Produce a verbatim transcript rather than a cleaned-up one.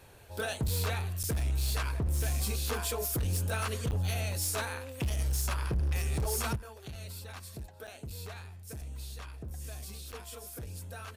Back shots, back shots. Just put your face down and your ass side, ass side, ass side. No, no ass shots, just back shots, back shots. Just put your face down.